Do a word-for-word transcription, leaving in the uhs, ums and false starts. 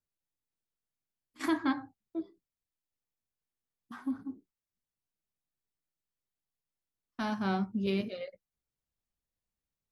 हाँ हाँ ये है।